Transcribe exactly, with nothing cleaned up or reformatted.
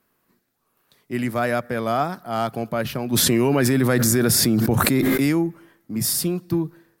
Ele vai apelar à compaixão do Senhor, mas ele vai dizer assim, porque eu me sinto